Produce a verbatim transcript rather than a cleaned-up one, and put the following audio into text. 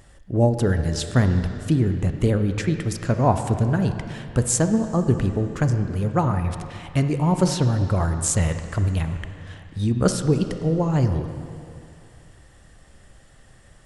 Walter and his friend feared that their retreat was cut off for the night, but several other people presently arrived, and the officer on guard said, coming out, "You must wait a while."